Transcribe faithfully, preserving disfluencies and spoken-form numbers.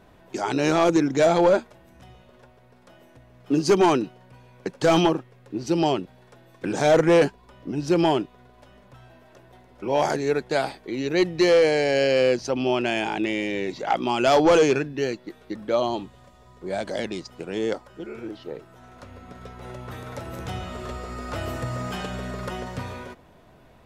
يعني هذه القهوة من زمان، التمر من زمان، الهرة من زمان. الواحد يرتاح يرد يسمونه يعني مال أول يرد قدام ويقعد يستريح كل شيء.